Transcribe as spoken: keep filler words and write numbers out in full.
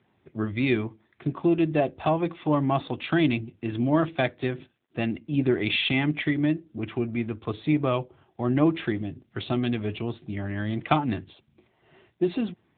review concluded that pelvic floor muscle training is more effective than either a sham treatment, which would be the placebo, or no treatment for some individuals with urinary incontinence. This is